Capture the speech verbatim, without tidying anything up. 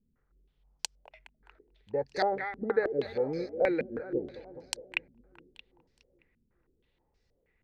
Ɖeka kpe ɖe eve ŋu ele etɔ̃.